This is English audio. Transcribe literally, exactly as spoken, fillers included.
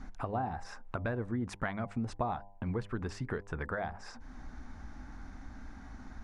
Alas, a bed of reeds sprang up from the spot and whispered the secret to the grass.